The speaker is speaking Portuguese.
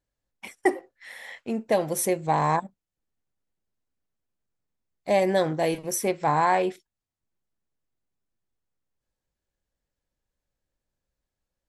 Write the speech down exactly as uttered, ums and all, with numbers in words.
Então, você vai, é, não, daí você vai,